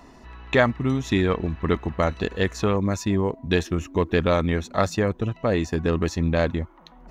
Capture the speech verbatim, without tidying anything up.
que han producido un preocupante éxodo masivo de sus coterráneos hacia otros países del vecindario.